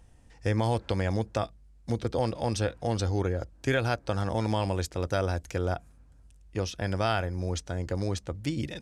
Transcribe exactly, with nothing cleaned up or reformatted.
Ei mahdottomia, mutta, mutta on, on, se, on se hurja. Tyrrell Hattonhan on maailmanlistalla tällä hetkellä, jos en väärin muista, enkä muista viiden